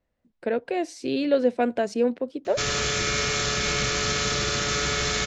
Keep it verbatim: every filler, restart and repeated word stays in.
Creo que sí, los de fantasía un poquito.